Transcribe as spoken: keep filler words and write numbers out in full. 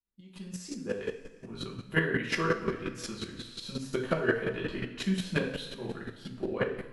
You can see that it was a very short-bladed scissors, since the cutter had to take two snips over to keep away.